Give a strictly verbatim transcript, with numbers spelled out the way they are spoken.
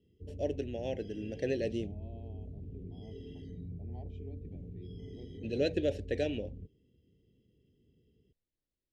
أرض المعارض، المكان القديم. آه، أرض المعارض حصل، أنا ما أعرفش دلوقتي بقى فين، هو دلوقتي هو دلوقتي بقى في التجمع.